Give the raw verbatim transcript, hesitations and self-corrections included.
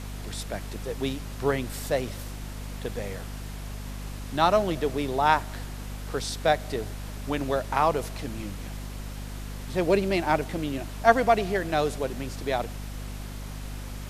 perspective, that we bring faith to bear. Not only do we lack perspective when we're out of communion. You say, what do you mean out of communion? Everybody here knows what it means to be out of communion.